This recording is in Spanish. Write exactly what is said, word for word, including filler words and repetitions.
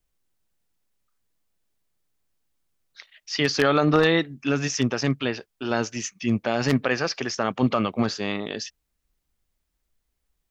Sí, estoy hablando de las distintas empresas, las distintas empresas que le están apuntando como este,